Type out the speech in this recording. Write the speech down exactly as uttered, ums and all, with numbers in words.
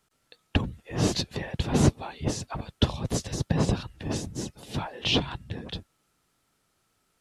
Dumm ist, wer etwas weiß, aber trotz des besseren Wissens falsch handelt.